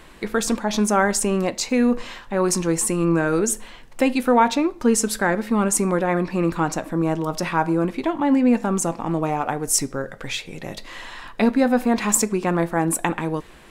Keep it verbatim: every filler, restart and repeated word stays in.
your first impressions are seeing it too. I always enjoy seeing those. Thank you for watching. Please subscribe if you want to see more diamond painting content from me. I'd love to have you. And if you don't mind leaving a thumbs up on the way out, I would super appreciate it. I hope you have a fantastic weekend, my friends, and I will